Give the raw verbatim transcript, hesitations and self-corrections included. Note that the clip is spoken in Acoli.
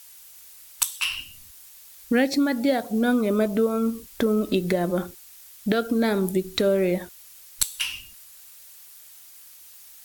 Rec madyak nonge madwong tung I gaba dog nam Victoria.